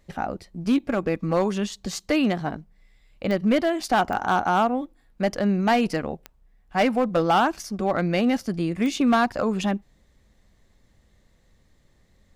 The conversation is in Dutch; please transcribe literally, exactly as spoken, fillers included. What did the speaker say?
goud. Die probeert Mozes te stenigen. In het midden staat Aaron met een meid erop. Hij wordt belaagd door een menigte die ruzie maakt over zijn